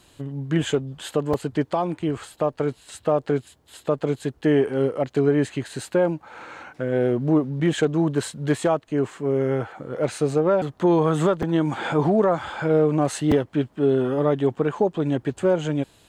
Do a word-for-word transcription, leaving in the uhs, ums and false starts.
Більше ста двадцяти танків, ста тридцяти артилерійських систем, більше двох десятків ер ес зе ве. По зведенням ГУРа у нас є радіоперехоплення, підтвердження.